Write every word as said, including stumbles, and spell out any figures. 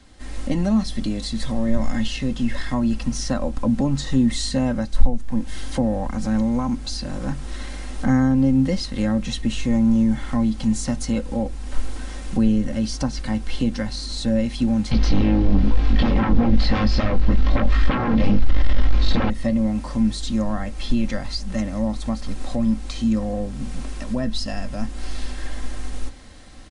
In the last video tutorial I showed you how you can set up Ubuntu Server twelve point four as a LAMP server, and in this video I'll just be showing you how you can set it up with a static I P address. So if you wanted to get your router set up with port forwarding, so if anyone comes to your I P address then it will automatically point to your web server.